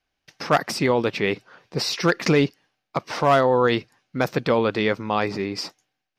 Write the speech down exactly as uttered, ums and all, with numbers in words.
praxeology, the strictly a priori methodology of Mises.